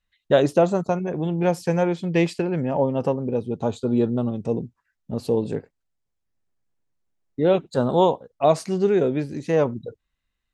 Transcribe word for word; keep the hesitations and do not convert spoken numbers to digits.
Ya istersen sen de bunun biraz senaryosunu değiştirelim ya. Oynatalım biraz ve taşları yerinden oynatalım. Nasıl olacak? Yok canım, o aslı duruyor. Biz şey yapacağız.